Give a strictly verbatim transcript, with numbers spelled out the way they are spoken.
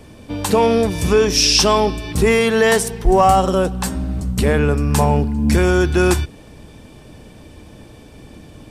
On veut chanter l'espoir qu'elle manque de